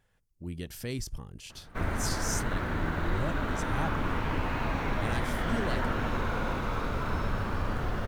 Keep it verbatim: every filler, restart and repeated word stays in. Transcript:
we get face punched. It's just like, what is happening? And I feel like